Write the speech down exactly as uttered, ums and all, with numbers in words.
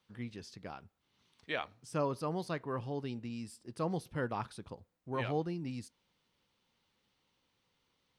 egregious to God. Yeah. So it's almost like we're holding these, it's almost paradoxical. We're yeah. holding these